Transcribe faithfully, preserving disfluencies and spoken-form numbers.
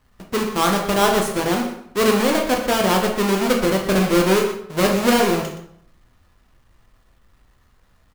காணப்படாத ஸ்வரம் ஒரு மேலக்கர்த்தா ராகத்திலிருந்து பெறப்படும் போது வர்யா என்று